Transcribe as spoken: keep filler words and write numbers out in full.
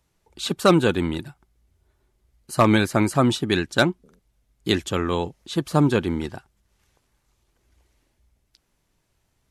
십삼 절입니다. 사무엘상 삼십일 장 일 절로 십삼 절입니다.